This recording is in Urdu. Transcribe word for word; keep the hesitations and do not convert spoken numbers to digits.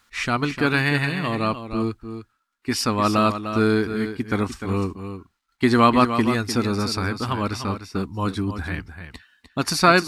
شامل کر رہے ہیں اور آپ کے سوالات کی طرف کے جوابات کے لیے انصر رضا صاحب ہمارے ساتھ موجود ہیں۔ انصر صاحب